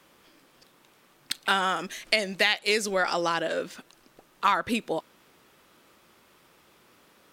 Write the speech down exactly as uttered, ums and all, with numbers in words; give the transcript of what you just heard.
Um, and that is where a lot of our people